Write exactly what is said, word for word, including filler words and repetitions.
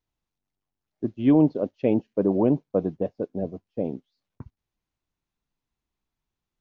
The dunes are changed by the wind, but the desert never changes.